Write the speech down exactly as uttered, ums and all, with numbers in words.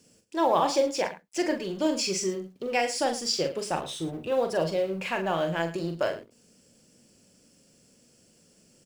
那我要先讲这个理论，其实应该算是写不少书，因为我只有先看到了他第一本